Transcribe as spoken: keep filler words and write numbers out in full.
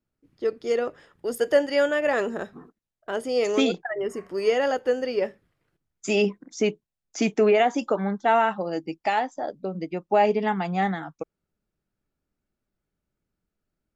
Yo quiero, ¿usted tendría una granja? Así, en unos Sí, años, si pudiera, la tendría. sí, sí, si tuviera así como un trabajo desde casa donde yo pueda ir en la mañana